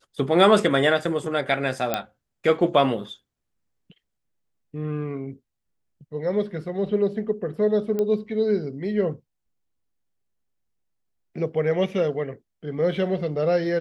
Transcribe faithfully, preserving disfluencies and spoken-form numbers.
Supongamos que mañana hacemos una carne asada. ¿Qué ocupamos? Mm, Pongamos que somos unos cinco personas, unos dos kilos de desmillo. Lo ponemos, a, bueno, primero echamos a andar ahí